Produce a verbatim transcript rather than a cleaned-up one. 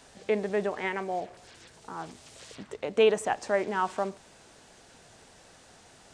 individual animal uh, data sets right now from